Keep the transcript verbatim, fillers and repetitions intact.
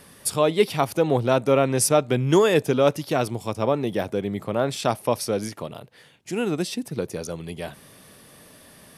تا یک هفته مهلت دارن نسبت به نوع اطلاعاتی که از مخاطبان نگهداری میکنن شفاف سازی کنن. جون داداش چه اطلاعاتی از همون نگه؟